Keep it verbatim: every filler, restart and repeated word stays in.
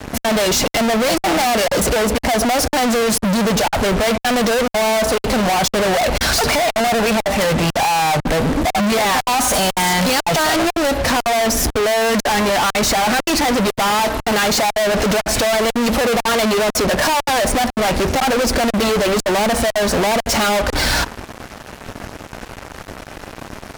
foundation. And the reason that is, is because most cleansers do the job. They break down the dirt and oil so you can wash it away. Okay, and what do we have here? The, uh, the yeah. gloss and yep. Fun with color, splurge on your eyeshadow. How many times have you bought an eyeshadow at the drugstore and then you put it on and you don't see the color? It's nothing like you thought it was going to be. They use a lot of fillers, a lot of talc.